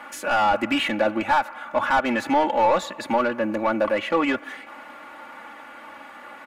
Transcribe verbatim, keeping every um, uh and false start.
uh, division that we have of having a small O S, smaller than the one that I show you,